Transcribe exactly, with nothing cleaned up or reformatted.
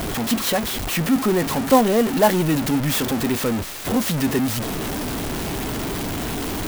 ton Kipchak, tu peux connaître en temps réel l'arrivée de ton bus sur ton téléphone. Profite de ta musique.